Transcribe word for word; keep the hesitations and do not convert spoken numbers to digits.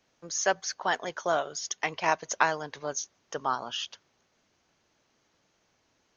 The dam subsequently closed and Cabot's Island was demolished.